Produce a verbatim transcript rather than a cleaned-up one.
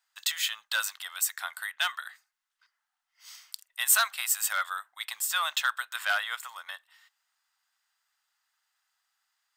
the Tushin doesn't give us a concrete number. In some cases, however, we can still interpret the value of the limit